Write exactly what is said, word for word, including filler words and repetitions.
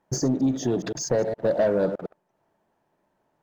"In Egypt," said the Arab.